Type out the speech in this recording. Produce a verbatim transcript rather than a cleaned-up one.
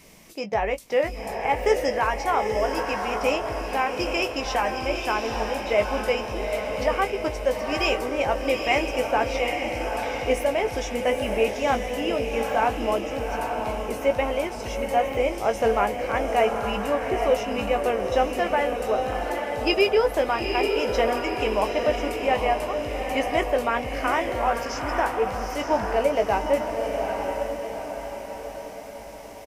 के director S S राजा मौली के बेटे कार्तिकेय की शादी में शामिल होने जयपुर गई थी, जहां की कुछ तस्वीरें उन्हें अपने फैंस के साथ शेयर की थी। इस समय सुष्मिता की बेटियां भी उनके साथ मौजूद थी। इससे पहले सुष्मिता सेन और सलमान खान का एक वीडियो भी सोशल मीडिया पर जमकर वायरल हुआ था। ये वीडियो सलमान खान के जन्मदिन के मौके पर शूट किया गया था, जिसमें सलमान खान और सुष्मिता एक दूसरे को गले लगाकर